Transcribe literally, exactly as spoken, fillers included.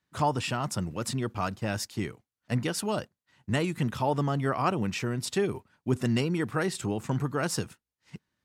Call the shots on what's in your podcast queue. And guess what? Now you can call them on your auto insurance too with the Name Your Price tool from Progressive.